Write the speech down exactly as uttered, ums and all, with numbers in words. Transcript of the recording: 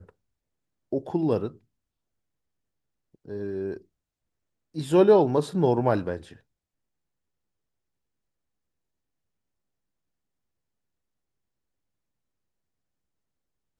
okulların e, izole olması normal bence.